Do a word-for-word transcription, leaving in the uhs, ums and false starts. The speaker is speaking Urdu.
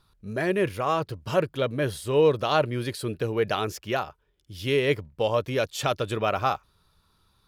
میں نے رات بھر کلب میں زوردار میوزک سنتے ہوئے ڈانس کیا۔ یہ ایک بہت ہی اچھا تجربہ رہا۔